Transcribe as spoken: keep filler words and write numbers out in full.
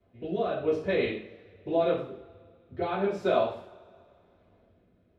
blood was paid. Blood of God himself